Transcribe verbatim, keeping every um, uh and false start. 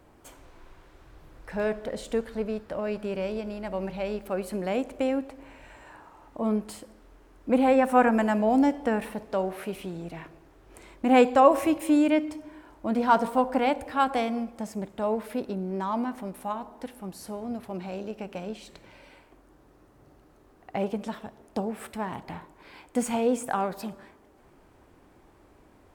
gehört ein Stückchen weit auch in die Reihen hinein, die wir haben von unserem Leitbild. Und wir haben ja vor einem Monat dürfen die Taufe feiern. Wir haben die Taufe gefeiert und ich habe davon geredet, dass wir die Taufe im Namen vom Vater, vom Sohn und vom Heiligen Geist eigentlich getauft werden. Das heisst also,